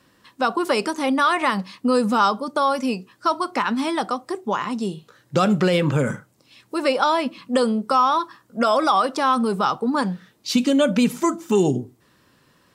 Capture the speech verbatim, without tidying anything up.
Và quý vị có thể nói rằng người vợ của tôi thì không có cảm thấy là có kết quả gì. Don't blame her. Quý vị ơi, đừng có đổ lỗi cho người vợ của mình. She cannot be fruitful.